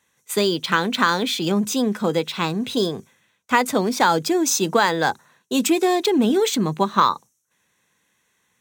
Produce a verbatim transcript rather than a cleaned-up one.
所以常常使用进口的产品。他从小就习惯了，也觉得这没有什么不好。